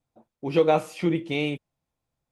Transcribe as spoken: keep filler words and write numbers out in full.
ou jogar Shuriken,